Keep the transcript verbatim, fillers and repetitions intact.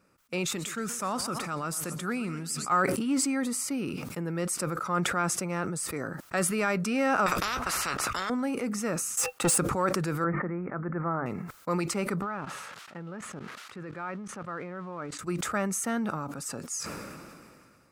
Ancient truths also tell us that dreams are easier to see in the midst of a contrasting atmosphere, as the idea of opposites only exists to support the diversity of the divine. When we take a breath and listen to the guidance of our inner voice, we transcend opposites.